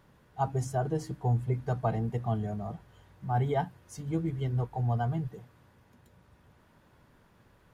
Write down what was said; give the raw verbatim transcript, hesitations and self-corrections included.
A pesar de su conflicto aparente con Leonor, María siguió viviendo cómodamente.